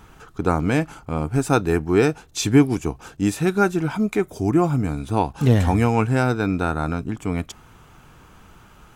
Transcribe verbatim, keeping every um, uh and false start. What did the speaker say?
그다음에 회사 내부의 지배구조 이 세 가지를 함께 고려하면서 네. 경영을 해야 된다라는 일종의